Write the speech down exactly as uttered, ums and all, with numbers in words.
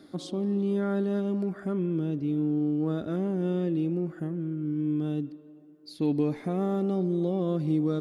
صل على محمد وآل محمد. سبحان الله